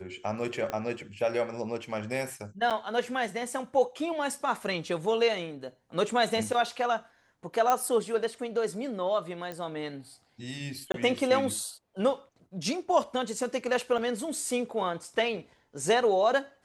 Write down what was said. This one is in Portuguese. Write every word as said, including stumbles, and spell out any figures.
A noite, a noite, já leu A Noite Mais Densa? Não, A Noite Mais Densa é um pouquinho mais pra frente, eu vou ler ainda. A Noite Mais Densa eu acho que ela, porque ela surgiu, acho que foi em dois mil e nove, mais ou menos. Isso, Eu tenho que isso, ler isso. uns, no- de importante, assim, eu tenho que ler acho, pelo menos uns cinco antes. Tem Zero Hora,